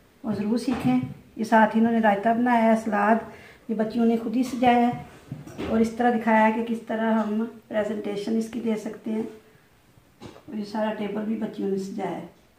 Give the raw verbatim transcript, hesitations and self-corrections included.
और ज़रूर सीखें। ये साथ ही इन्होंने रायता बनाया है, सलाद ये बच्चियों ने खुद ही सजाया है और इस तरह दिखाया है कि किस तरह हम प्रेजेंटेशन इसकी दे सकते हैं। और ये सारा टेबल भी बच्चियों ने सजाया है।